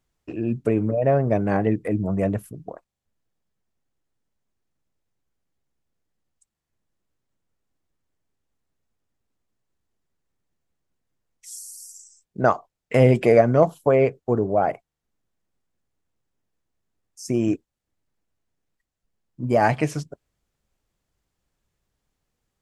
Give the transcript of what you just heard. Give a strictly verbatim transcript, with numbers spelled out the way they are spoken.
El primero en ganar el, el Mundial de Fútbol. No, el que ganó fue Uruguay. Sí, ya es que eso está-